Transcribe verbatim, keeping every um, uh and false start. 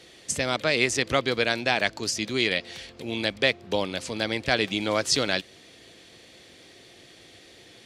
sistema paese proprio per andare a costituire un backbone fondamentale di innovazione.